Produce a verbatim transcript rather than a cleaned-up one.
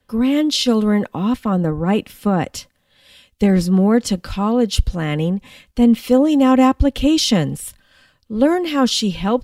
grandchildren off on the right foot. There's more to college planning than filling out applications. Learn how she helped